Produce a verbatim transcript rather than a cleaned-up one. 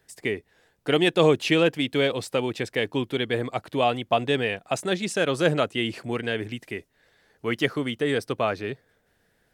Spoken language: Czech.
Kromě toho Chile tweetuje o stavu české kultury během aktuální pandemie a snaží se rozehnat jejich chmurné vyhlídky. Vojtěchu, vítej ve Stopáži.